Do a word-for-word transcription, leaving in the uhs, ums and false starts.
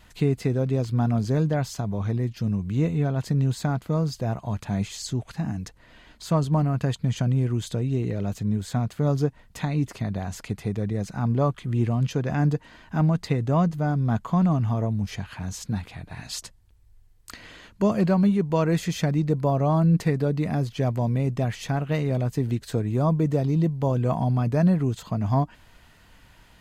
که تعدادی از منازل در سواحل جنوبی ایالت نیو ساوت ولز در آتش سوختند. سازمان آتش نشانی روستایی ایالت نیو ساوت ولز تایید کرده است که تعدادی از املاک ویران شده اند، اما تعداد و مکان آنها را مشخص نکرده است. با ادامه بارش شدید باران، تعدادی از جوامع در شرق ایالت ویکتوریا به دلیل بالا آمدن رودخانه‌ها